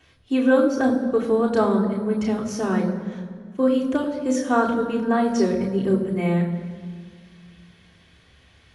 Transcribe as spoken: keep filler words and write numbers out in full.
He rose up before dawn and went outside, for he thought his heart would be lighter in the open air.